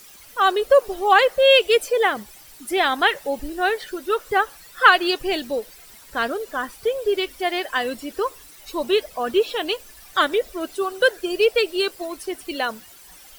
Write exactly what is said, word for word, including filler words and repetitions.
আমি তো ভয় পেয়ে গেছিলাম যে আমার অভিনয়ের সুযোগটা হারিয়ে ফেলবো, কারণ কাস্টিং ডিরেক্টরের আয়োজিত ছবির অডিশনে আমি প্রচণ্ড দেরিতে গিয়ে পৌঁছেছিলাম।